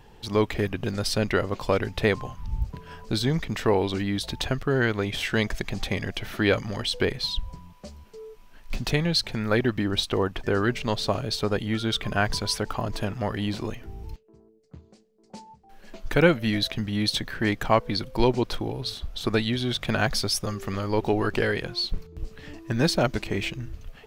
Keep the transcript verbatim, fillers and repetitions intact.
is located in the center of a cluttered table. The zoom controls are used to temporarily shrink the container to free up more space. Containers can later be restored to their original size so that users can access their content more easily. Cutout views can be used to create copies of global tools so that users can access them from their local work areas. In this application,